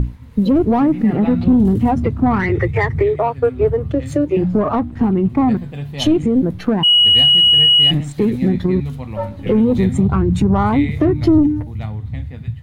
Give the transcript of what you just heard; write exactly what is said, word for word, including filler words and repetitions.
J Y P Entertainment has declined the casting offer given to Suzy for upcoming film Chase in the Trap. Statement to an agency on July thirteenth.